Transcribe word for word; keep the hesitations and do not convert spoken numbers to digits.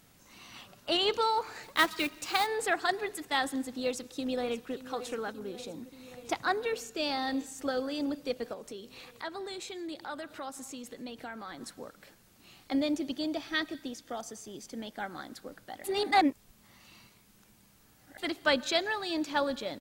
Able, after tens or hundreds of thousands of years of accumulated group cultural evolution, to understand, slowly and with difficulty, evolution and the other processes that make our minds work, and then to begin to hack at these processes to make our minds work better. That if by generally intelligent